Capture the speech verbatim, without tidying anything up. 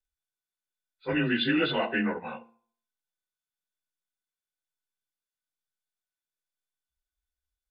Són invisibles a la pell normal.